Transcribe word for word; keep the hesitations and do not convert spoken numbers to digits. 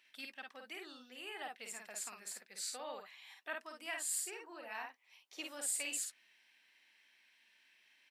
aqui para poder ler a apresentação dessa pessoa, para poder assegurar que vocês